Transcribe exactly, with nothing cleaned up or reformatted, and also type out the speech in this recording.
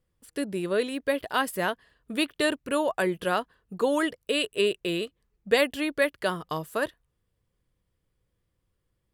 تہٕ دیوٲلی پٮ۪ٹھ آسیا Victor pro ultra gold A A A battery پٮ۪ٹھ کانٛہہ آفر؟